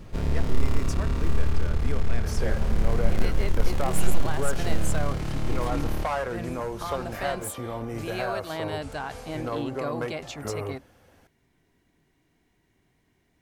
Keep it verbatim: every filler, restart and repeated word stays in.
Yeah, it's hard to believe that uh, Vio Atlantis there. You know that it, it, it, this is the last minute, so if you, you know, as a fighter, you know certain habits you don't need to have. Vio Atlanta dot M E, go get your ticket.